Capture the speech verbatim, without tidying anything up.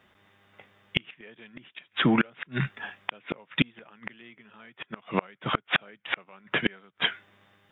Ich werde nicht zulassen, dass auf diese Angelegenheit noch weitere Zeit verwandt wird.